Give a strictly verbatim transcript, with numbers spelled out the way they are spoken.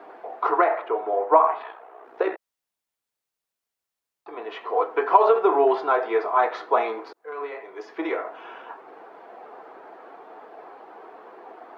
or correct or more right. They diminish chord because of the rules and ideas I explained earlier in this video.